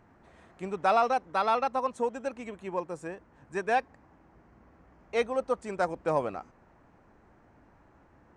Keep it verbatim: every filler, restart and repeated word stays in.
কিন্তু দালালরা দালালরা তখন সৌদিদের কি কি বলতেছে যে দেখ এগুলো তো চিন্তা করতে হবে না,